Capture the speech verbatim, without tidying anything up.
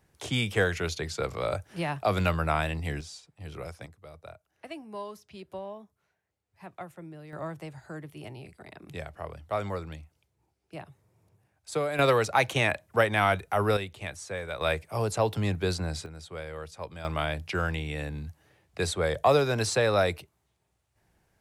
key characteristics of a yeah. of a number nine, and here's here's what I think about that. I think most people have are familiar, or if they've heard of the Enneagram. Yeah, probably, probably more than me. Yeah. So in other words, I can't right now. I, I really can't say that like, oh, it's helped me in business in this way, or it's helped me on my journey in this way, other than to say like,